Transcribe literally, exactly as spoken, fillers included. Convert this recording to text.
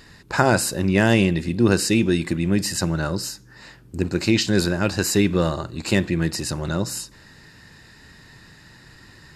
Pas and yayin, if you do haseba, you could be mitzi someone else. The implication is without haseba, you can't be mitzi someone else.